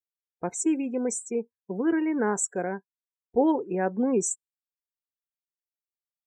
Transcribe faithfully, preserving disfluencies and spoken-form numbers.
По всей видимости, вырыли наскоро. Пол и одну из